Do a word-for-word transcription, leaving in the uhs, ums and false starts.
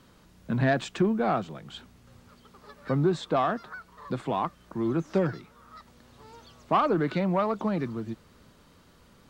and hatched two goslings. From this start, the flock grew to thirty. Father became well acquainted with